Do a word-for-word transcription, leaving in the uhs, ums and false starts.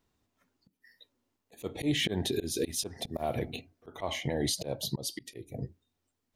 If a patient is asymptomatic, precautionary steps must be taken.